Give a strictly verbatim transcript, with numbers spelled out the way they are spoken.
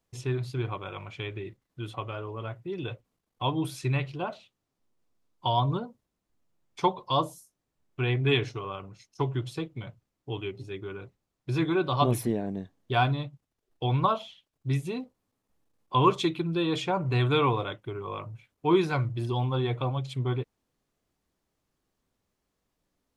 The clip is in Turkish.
serimsi bir haber ama şey değil. Düz haber olarak değil de. Abi bu sinekler anı çok az frame'de yaşıyorlarmış. Çok yüksek mi oluyor bize göre? Bize göre daha Nasıl düşük. yani? Yani onlar bizi ağır çekimde yaşayan devler olarak görüyorlarmış. O yüzden biz onları yakalamak için böyle